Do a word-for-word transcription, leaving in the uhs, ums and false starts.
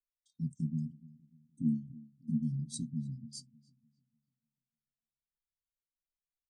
of the red, green, and yellow signals.